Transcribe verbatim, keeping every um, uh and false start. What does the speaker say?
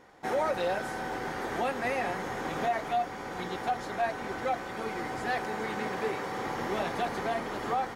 For this, one man, you back up, when you touch the back of your truck, you know you're exactly where you need to be. You want to touch the back of the truck?